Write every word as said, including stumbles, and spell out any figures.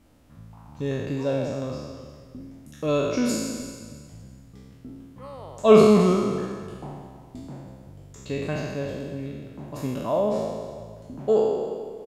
예, 이상해서 어, tschüss. Alles Gute. Okay, kann ich gleich irgendwie auf ihn drauf. Oh.